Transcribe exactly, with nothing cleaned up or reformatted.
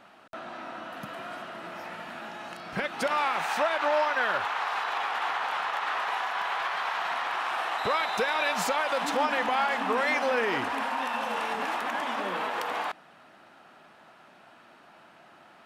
Picked off, Fred Warner. Brought down inside the twenty by Greenlee.